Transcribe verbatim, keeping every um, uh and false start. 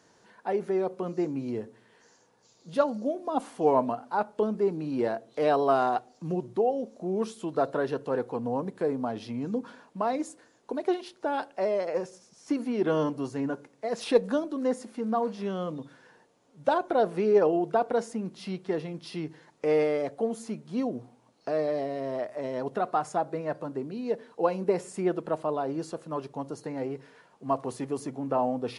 Aí veio a pandemia. De alguma forma, a pandemia, ela mudou o curso da trajetória econômica, eu imagino, mas como é que a gente está é, se virando, Zena? É, chegando nesse final de ano, dá para ver ou dá para sentir que a gente é, conseguiu é, é, ultrapassar bem a pandemia, ou ainda é cedo para falar isso, afinal de contas tem aí uma possível segunda onda